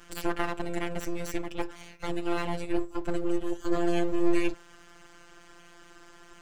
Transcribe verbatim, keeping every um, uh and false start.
അതുകൊണ്ടാണ് അപ്പം നിങ്ങൾ രണ്ട് സിം യൂസ് ചെയ്യാൻ പറ്റില്ല, അത് നിങ്ങൾ ആലോചിക്കണം. അപ്പം നിങ്ങളൊരു അതാണ് ഞാൻ